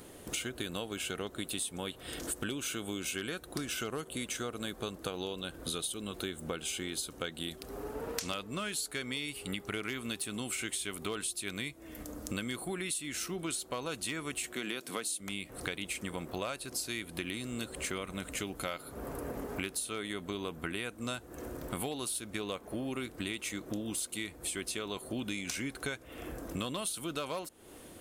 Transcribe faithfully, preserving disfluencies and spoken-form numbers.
шитый новой широкой тесьмой, в плюшевую жилетку и широкие черные панталоны, засунутые в большие сапоги. На одной из скамей, непрерывно тянувшихся вдоль стены, на меху лисьей шубы спала девочка лет восьми в коричневом платьице и в длинных черных чулках. Лицо ее было бледно, волосы белокуры, плечи узкие, все тело худо и жидко, но нос выдавал